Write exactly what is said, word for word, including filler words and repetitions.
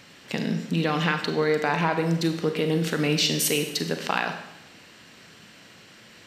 And you don't have to worry about having duplicate information saved to the file.